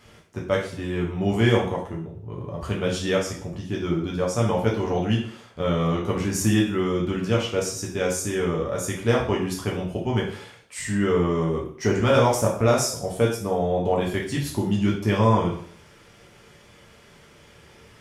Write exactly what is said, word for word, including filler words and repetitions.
peut-être pas qu'il est mauvais, encore que bon, euh, après le match d'hier, c'est compliqué de, de dire ça, mais en fait aujourd'hui, euh, comme j'ai essayé de le, de le dire, je sais pas si c'était assez, euh, assez clair pour illustrer mon propos, mais tu, euh, tu as du mal à avoir sa place en fait dans, dans l'effectif, parce qu'au milieu de terrain, euh,